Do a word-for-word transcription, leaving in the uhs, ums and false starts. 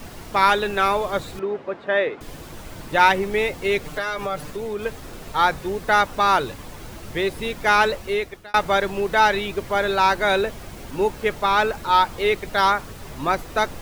पालनाव sloop छै जाहिमे एकटा मस्तूल आ दूटा पाल बेसी काल एकटा बरमूडा रिग पर लागल मुख्य पाल आ एकटा मस्तक